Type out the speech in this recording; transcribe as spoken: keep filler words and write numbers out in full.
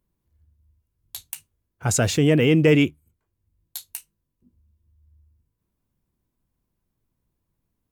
Hasashen yanayin dare.